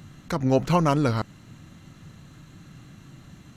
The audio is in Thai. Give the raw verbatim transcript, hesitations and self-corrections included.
กับงบเท่านั้นเหรอครับ